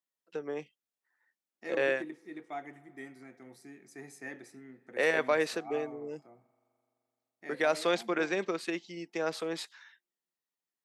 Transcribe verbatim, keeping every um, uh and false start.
também. É, eu vi que É. ele ele paga dividendos, né, então você você recebe, assim, parece que É, vai recebendo, mensal, né. tal. É, Porque também é ações, um por pouco exemplo, eu sei que tem ações